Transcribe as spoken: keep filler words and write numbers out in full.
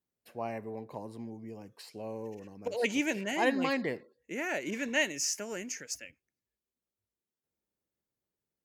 That's why everyone calls the movie like slow and all that. But like stuff. Even then, I didn't like, mind it. Yeah, even then, it's still interesting.